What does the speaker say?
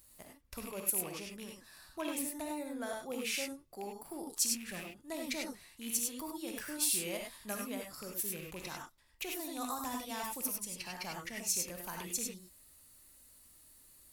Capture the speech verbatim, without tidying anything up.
通过自我任命，莫里斯担任了卫生、国库、金融、内政以及工业科学、能源和资源部长。这份由澳大利亚副总检察长撰写的法律建议